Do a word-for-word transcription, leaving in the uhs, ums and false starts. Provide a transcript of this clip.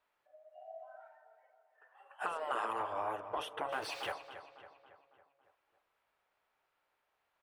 Ad nehreɣ ɣer Boston azekka.